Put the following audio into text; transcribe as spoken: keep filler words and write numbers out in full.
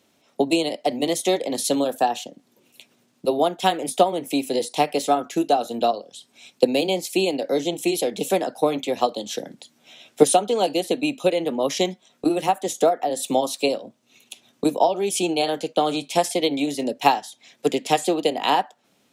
will be administered in a similar fashion. The one-time installment fee for this tech is around two thousand dollars. The maintenance fee and the urgent fees are different according to your health insurance. For something like this to be put into motion, we would have to start at a small scale. We've already seen nanotechnology tested and used in the past, but to test it with an app